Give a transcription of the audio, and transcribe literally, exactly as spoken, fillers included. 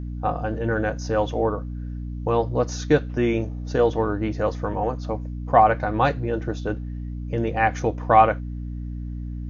uh, an internet sales order. Well, let's skip the sales order details for a moment. So product, I might be interested in the actual product.